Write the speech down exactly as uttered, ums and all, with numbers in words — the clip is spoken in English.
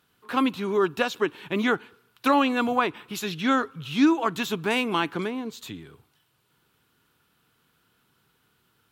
coming to you who are desperate, and you're throwing them away. He says, you're, you are disobeying my commands to you.